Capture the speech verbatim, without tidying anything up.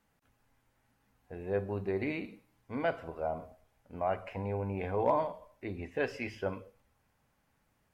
D abudri ma tebɣam, neɣ akken i wen-yehwa, get-as isem.